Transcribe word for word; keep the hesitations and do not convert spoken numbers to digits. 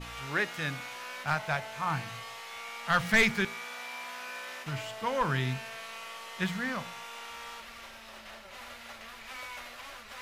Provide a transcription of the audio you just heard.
written at that time. Our faith is the story is real.